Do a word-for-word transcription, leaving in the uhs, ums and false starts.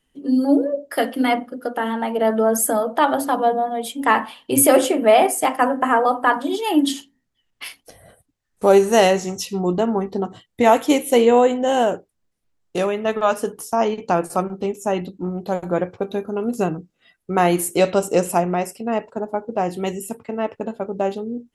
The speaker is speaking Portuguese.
Nunca que na época que eu tava na graduação, eu tava sábado à noite em casa. E se eu tivesse, a casa tava lotada de gente. Pois é, a gente muda muito, não. Pior que isso aí, eu ainda, eu ainda gosto de sair, tá? Eu só não tenho saído muito agora porque eu tô economizando. Mas eu, tô, eu saio mais que na época da faculdade. Mas isso é porque na época da faculdade eu não